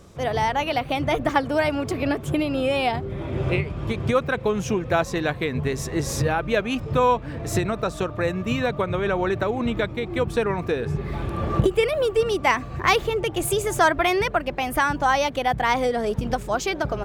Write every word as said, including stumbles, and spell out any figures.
Pero la verdad que la gente a esta altura hay muchos que no tienen ni idea. Eh, ¿qué, ¿Qué otra consulta hace la gente? ¿Se había visto? ¿Se nota sorprendida cuando ve la boleta única? ¿Qué, qué observan ustedes? Y tenés mitad y mitad. Hay gente que sí se sorprende porque pensaban todavía que era a través de los distintos folletos, como